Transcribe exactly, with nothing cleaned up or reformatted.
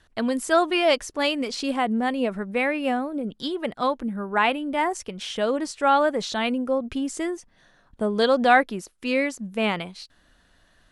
And when Sylvia explained that she had money of her very own and even opened her writing desk and showed Estralla the shining gold pieces, the little darky's fears vanished.